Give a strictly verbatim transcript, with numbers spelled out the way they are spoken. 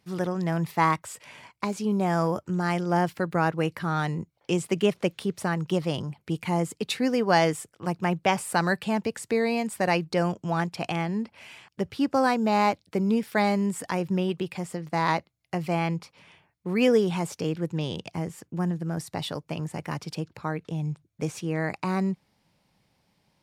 little-known facts. As you know, my love for BroadwayCon is the gift that keeps on giving because it truly was like my best summer camp experience that I don't want to end. The people I met, the new friends I've made because of that event really has stayed with me as one of the most special things I got to take part in this year. And